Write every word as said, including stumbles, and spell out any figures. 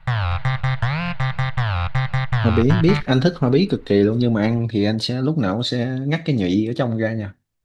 Hoa bí biết, anh thích hoa bí cực kỳ luôn, nhưng mà ăn thì anh sẽ lúc nào cũng sẽ ngắt cái nhụy ở trong ra nha.